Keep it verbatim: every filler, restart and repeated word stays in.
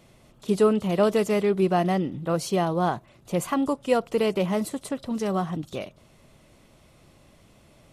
기존 대러 제재를 위반한 러시아와 제삼국 기업들에 대한 수출 통제와 함께